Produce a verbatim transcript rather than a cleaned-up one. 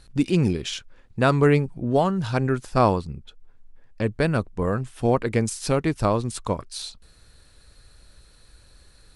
The English, numbering one hundred thousand, at Bannockburn fought against thirty thousand Scots.